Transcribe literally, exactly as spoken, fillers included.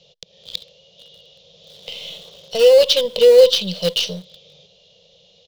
А я очень-преочень хочу.